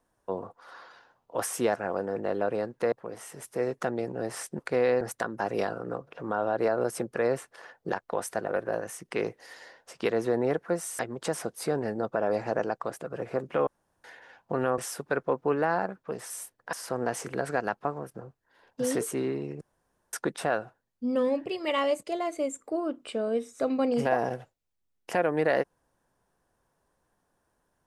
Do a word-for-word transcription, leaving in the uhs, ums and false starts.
o, o sierra. Bueno, en el oriente, pues este también no es que no es tan variado, ¿no? Lo más variado siempre es la costa, la verdad. Así que si quieres venir, pues hay muchas opciones, ¿no? Para viajar a la costa. Por ejemplo, uno súper popular, pues son las Islas Galápagos, ¿no? No sé ¿Sí? si has escuchado. No, primera vez que las escucho, es- son bonitas. Claro, claro, mira,